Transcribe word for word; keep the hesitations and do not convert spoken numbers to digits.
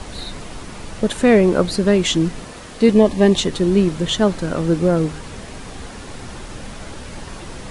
but fearing observation, did not venture to leave the shelter of the grove.